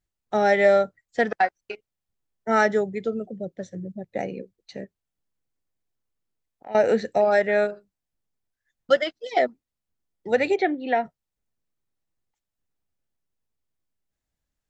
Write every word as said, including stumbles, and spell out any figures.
और अ, सरदार जी। हाँ, जोगी तो मेरे को बहुत पसंद है, बहुत प्यारी है वो पिक्चर। और उस और अ, वो देखी है, वो देखी है चमकीला।